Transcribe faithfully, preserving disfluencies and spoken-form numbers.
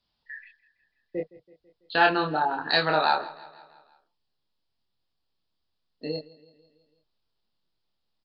Já não dá, é verdade. É,